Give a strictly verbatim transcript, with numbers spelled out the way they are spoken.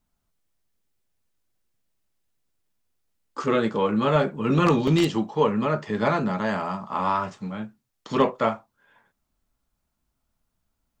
그러니까 얼마나, 얼마나 운이 좋고 얼마나 대단한 나라야. 아, 정말 부럽다.